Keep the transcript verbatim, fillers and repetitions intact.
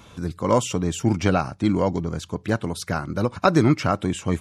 del Colosso dei Surgelati, luogo dove è scoppiato lo scandalo, ha denunciato i suoi